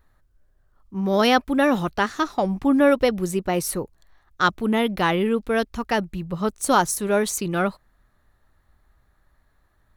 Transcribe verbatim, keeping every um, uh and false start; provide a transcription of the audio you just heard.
মই আপোনাৰ হতাশা সম্পূৰ্ণৰূপে বুজি পাইছোঁ। আপোনাৰ গাড়ীৰ ওপৰত থকা বীভৎস আঁচোৰৰ চিনৰ